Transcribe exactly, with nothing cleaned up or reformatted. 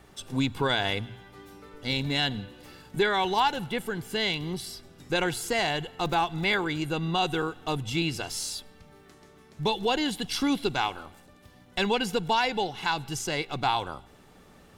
we pray. Amen. There are a lot of different things that are said about Mary, the mother of Jesus. But what is the truth about her? And what does the Bible have to say about her?